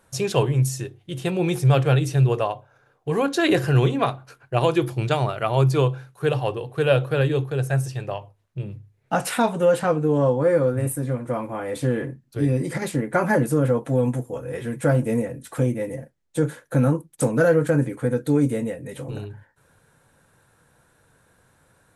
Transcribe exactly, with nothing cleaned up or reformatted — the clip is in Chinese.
新手运气，一天莫名其妙赚了一千多刀。我说这也很容易嘛，然后就膨胀了，然后就亏了好多，亏了亏了又亏了三四千刀。嗯啊，差不多差不多，我也有类嗯，似这种状况，也是，呃，对，一开始刚开始做的时候不温不火的，也是赚一点点，亏一点点，就可能总的来说赚的比亏的多一点点那种的。嗯。